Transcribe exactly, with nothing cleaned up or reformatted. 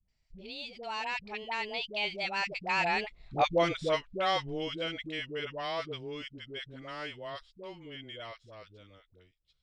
गिरीश द्वारा ठंडा नहीं कैल जेबाक कारण अपन सबटा भोजन के बर्बाद होइत देखनाइ वास्तव में निराशाजनक अछि।